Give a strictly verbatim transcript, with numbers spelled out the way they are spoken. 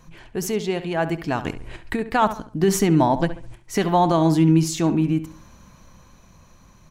Le C G R I a déclaré que quatre de ses membres servant dans une mission militaire